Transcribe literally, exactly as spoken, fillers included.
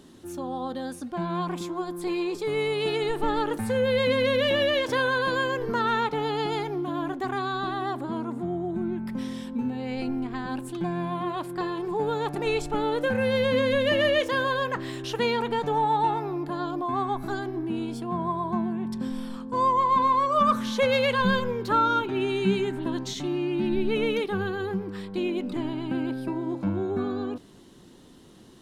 So des Barsch wird sich überziehen, med denner dräver Wolk. Mein Herz läuft kein Hut mich bedrüsen, schwer Gedanken machen mich alt. Och, schieden, ta ivlet schieden, die